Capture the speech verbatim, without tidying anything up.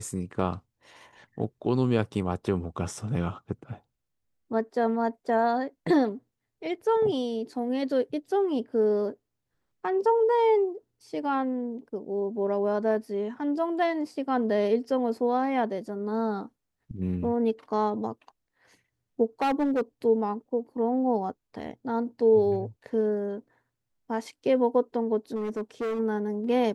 있으니까 오코노미야끼 맛집은 못 갔어 내가 그때. 맞죠, 맞죠. 일정이 정해져, 일정이 그, 한정된 시간, 그거 뭐라고 해야 되지? 한정된 시간 내 일정을 소화해야 되잖아. 음, 그러니까 막 못 가본 곳도 많고 그런 거 같아. 난 또 음, 그, 맛있게 먹었던 것 중에서 기억나는 게